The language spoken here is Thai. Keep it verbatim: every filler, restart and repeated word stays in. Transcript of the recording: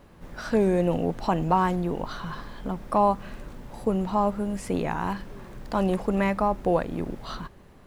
คือหนูผ่อนบ้านอยู่ค่ะแล้วก็คุณพ่อเพิ่งเสียตอนนี้คุณแม่ก็ป่วยอยู่ค่ะ